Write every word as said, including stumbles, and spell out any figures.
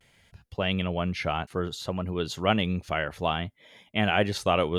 playing in a one shot for someone who was running Firefly. And I just thought it